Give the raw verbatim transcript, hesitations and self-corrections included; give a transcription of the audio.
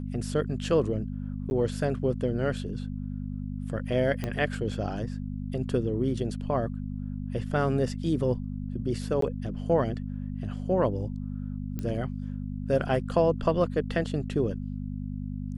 and certain children who were sent with their nurses for air and exercise into the Regent's Park, I found this evil to be so abhorrent and horrible there that I called public attention to it.